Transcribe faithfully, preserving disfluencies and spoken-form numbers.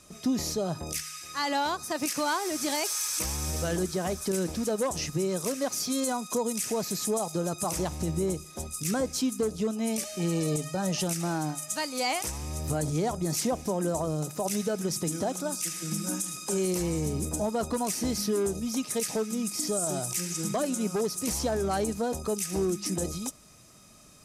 Tous. Alors, ça fait quoi, le direct? Bah, le direct, euh, tout d'abord, je vais remercier encore une fois ce soir de la part d'R P B Mathilde Dionnet et Benjamin Vallière. Vallière, bien sûr, pour leur euh, formidable spectacle. Et on va commencer ce Musique Rétro Mix euh, by Libo spécial live, comme vous, tu l'as dit.